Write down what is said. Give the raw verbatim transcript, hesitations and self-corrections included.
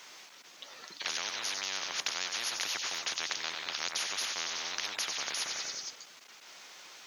Erlauben Sie mir, auf drei wesentliche Punkte der genannten Ratsschlussfolgerungen hinzuweisen.